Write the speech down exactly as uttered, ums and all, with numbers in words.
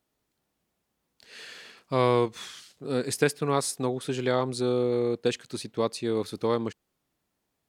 А, естествено, аз много съжалявам за тежката ситуация в световен мащаб